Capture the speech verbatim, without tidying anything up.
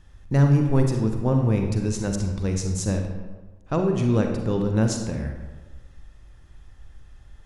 Now he pointed with one wing to this nesting place and said, "How would you like to build a nest there?"